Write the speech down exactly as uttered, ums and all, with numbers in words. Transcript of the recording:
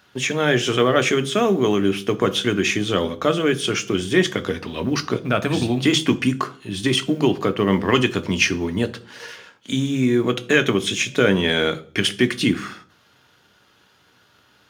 Начинаешь заворачивать за угол или вступать в следующий зал, оказывается, что здесь какая-то ловушка, да, ты в углу. Здесь тупик, здесь угол, в котором вроде как ничего нет. И вот это вот сочетание перспектив